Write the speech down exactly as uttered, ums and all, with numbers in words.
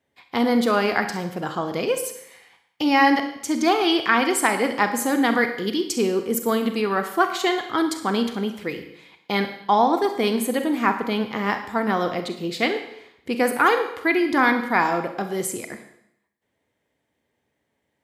and enjoy our time for the holidays. And today I decided episode number eighty-two is going to be a reflection on twenty twenty-three and all the things that have been happening at Parnello Education, because I'm pretty darn proud of this year.